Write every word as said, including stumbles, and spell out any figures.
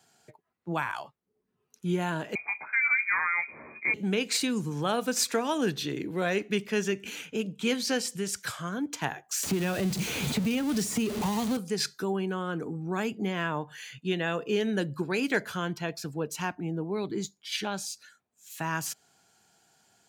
wow. Yeah. It, it makes you love astrology, right? Because it, it gives us this context, you know, and to be able to see all of this going on right now, you know, in the greater context of what's happening in the world is just fascinating.